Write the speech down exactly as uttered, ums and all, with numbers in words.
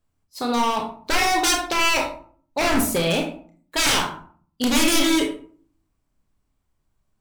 その動画と音声が入れれる